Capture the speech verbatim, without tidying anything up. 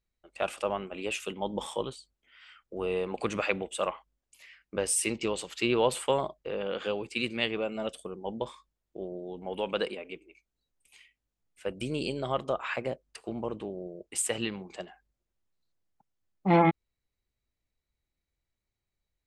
انت عارفه طبعا ملياش في المطبخ خالص، وما كنتش بحبه بصراحه. بس انت وصفتي لي وصفه، آه، غويتي لي دماغي بقى ان انا ادخل المطبخ، والموضوع بدأ يعجبني. فاديني ايه النهارده حاجه تكون برضو السهل الممتنع.